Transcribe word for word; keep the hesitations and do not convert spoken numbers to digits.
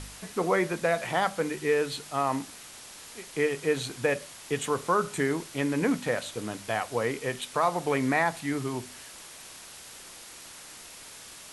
The way that that happened is, um, is that it's referred to in the New Testament that way. It's probably Matthew who